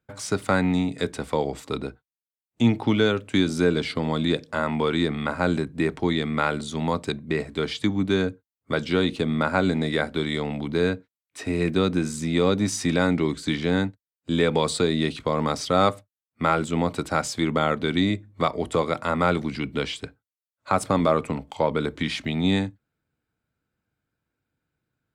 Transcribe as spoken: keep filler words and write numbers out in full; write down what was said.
عکس فنی اتفاق افتاده. این کولر توی ضلع شمالی انباری محل دپوی ملزومات بهداشتی بوده و جایی که محل نگهداری اون بوده تعداد زیادی سیلندر اکسیژن، لباسای یک بار مصرف، ملزومات تصویربرداری و اتاق عمل وجود داشته. حتما براتون قابل پیش بینیه.